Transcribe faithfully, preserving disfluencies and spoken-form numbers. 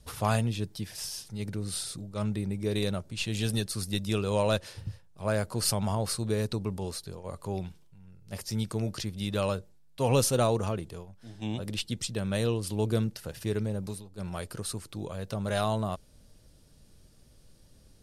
fajn, že ti někdo z Ugandy, Nigerie napíše, že z něco zdědil, jo, ale, ale jako sama o sobě je to blbost. Jo, jako nechci nikomu křivdit, ale tohle se dá odhalit. Jo. Mm-hmm. A když ti přijde mail s logem tvé firmy nebo s logem Microsoftu a je tam reálná